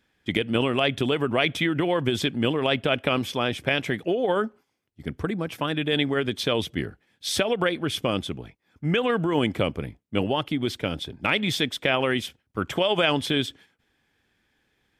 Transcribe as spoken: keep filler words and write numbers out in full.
To get Miller Lite delivered right to your door, visit MillerLite.com slash Patrick, or you can pretty much find it anywhere that sells beer. Celebrate responsibly. Miller Brewing Company, Milwaukee, Wisconsin. ninety-six calories per twelve ounces.